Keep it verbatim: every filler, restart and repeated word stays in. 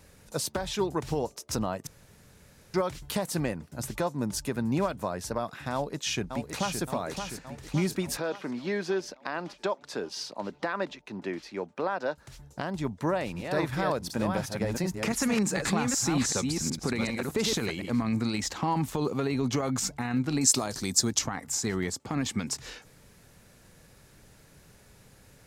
A special report tonight. Drug ketamine, as the government's given new advice about how it should be classified. Newsbeat's heard from users and doctors on the damage it can do to your bladder and your brain. Yeah, Dave yeah, Howard's been investigating. Ketamine's a Class C substance, putting it officially among the least harmful of illegal drugs and the least likely to attract serious punishment.